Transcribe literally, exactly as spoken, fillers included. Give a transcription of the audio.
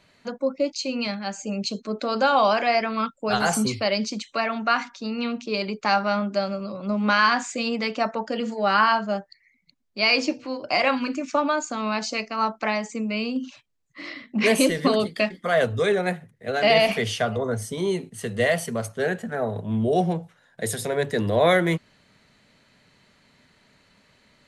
porque tinha, assim, tipo, toda hora era uma coisa, Ah, assim, sim. diferente, tipo, era um barquinho que ele tava andando no, no mar, assim, e daqui a pouco ele voava, e aí, tipo, era muita informação, eu achei aquela praia, assim, bem, Né, bem você viu que, louca. que praia doida, né? Ela é meio É, fechadona assim, você desce bastante, né? Um morro, aí estacionamento enorme.